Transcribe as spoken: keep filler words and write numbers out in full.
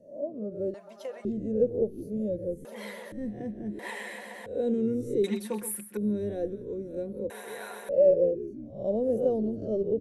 Ama böyle bir kere giydiğinde kopsun yakası. Ben onun şeyini çok sıktım herhalde, o yüzden koptu. Evet. Ama mesela onun kalıbı